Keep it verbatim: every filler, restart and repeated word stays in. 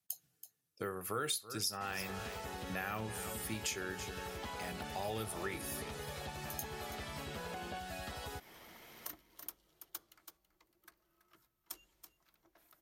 The reverse design now featured an olive wreath.